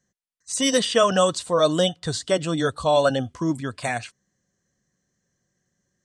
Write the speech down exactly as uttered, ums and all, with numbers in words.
See the show notes for a link to schedule your call and improve your cash flow.